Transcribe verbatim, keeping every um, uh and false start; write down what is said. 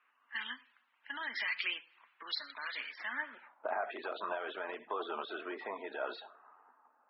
Alan, they're not exactly bosom buddies, are they? Perhaps he doesn't know as many bosoms as we think he does.